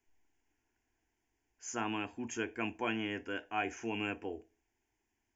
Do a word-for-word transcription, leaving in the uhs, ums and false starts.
самая худшая компания это iphone apple